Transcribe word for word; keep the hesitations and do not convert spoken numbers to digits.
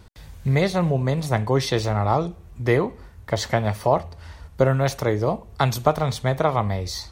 Més en moments d'angoixa general, Déu, que escanya fort, però no és traïdor, ens va transmetre remeis.